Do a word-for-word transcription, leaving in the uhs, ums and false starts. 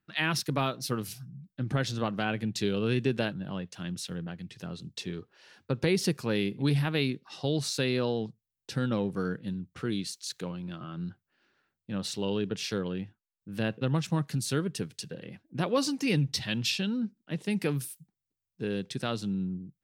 ask about sort of impressions about Vatican two, although they did that in the L A Times survey back in two thousand two. But basically, we have a wholesale turnover in priests going on, you know, slowly but surely, that they're much more conservative today. That wasn't the intention, I think, of the two thousand